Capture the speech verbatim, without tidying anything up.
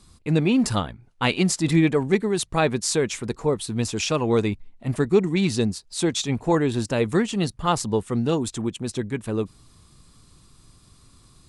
In the meantime, I instituted a rigorous private search for the corpse of Mister Shuttleworthy, and for good reasons searched in quarters as divergent as possible from those to which Mister Goodfellow